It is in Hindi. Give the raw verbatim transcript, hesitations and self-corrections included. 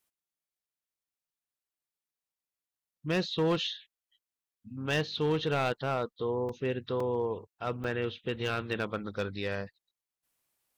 मैं सोच मैं सोच रहा था तो फिर तो अब मैंने उस पे ध्यान देना बंद कर दिया है।